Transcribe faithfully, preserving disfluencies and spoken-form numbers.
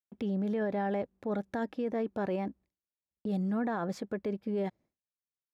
ടീമിലെ ഒരാളെ പുറത്താക്കിയതായി പറയാൻ എന്നോട് ആവശ്യപ്പെട്ടിരിക്കുകയാണ്.